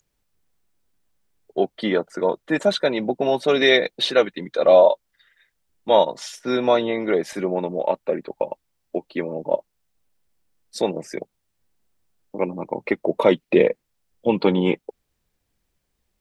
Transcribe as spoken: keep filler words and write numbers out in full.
大きいやつが。で、確かに僕もそれで調べてみたら、まあ、数万円ぐらいするものもあったりとか、大きいものが。そうなんですよ。だからなんか結構買いって、本当に